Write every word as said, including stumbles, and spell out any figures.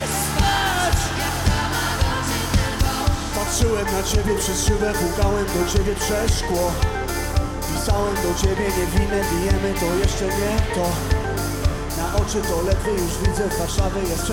Patrzyłem na ciebie przez szybę, pukałem do ciebie przez szkło. Pisałem do ciebie niewinne, bijemy, to jeszcze nie to. Na oczy to ledwie już widzę, w Warszawie jest